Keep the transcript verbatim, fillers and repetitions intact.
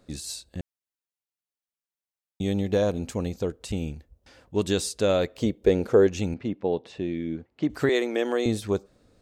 You and your dad in twenty thirteen. We'll just uh, keep encouraging people to keep creating memories with